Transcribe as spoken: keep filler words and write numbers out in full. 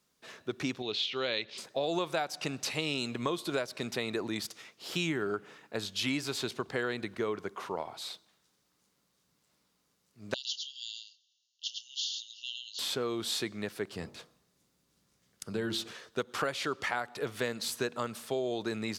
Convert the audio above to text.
the people astray. All of that's contained, most of that's contained at least here as Jesus is preparing to go to the cross. That's so significant. There's the pressure-packed events that unfold in these